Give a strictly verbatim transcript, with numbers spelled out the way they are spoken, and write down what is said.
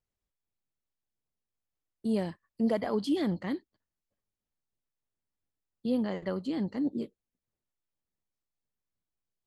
Iya, nggak ada ujian kan? Iya, nggak ada ujian kan? Iya,